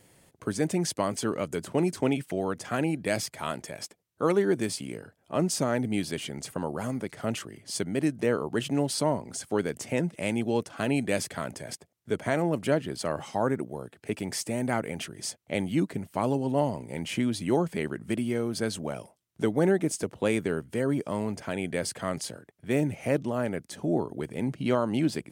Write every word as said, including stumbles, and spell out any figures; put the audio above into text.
Presenting sponsor of the twenty twenty-four Tiny Desk Contest. Earlier this year, unsigned musicians from around the country submitted their original songs for the tenth annual Tiny Desk Contest. The panel of judges are hard at work picking standout entries, and you can follow along and choose your favorite videos as well. The winner gets to play their very own Tiny Desk concert, then headline a tour with N P R Music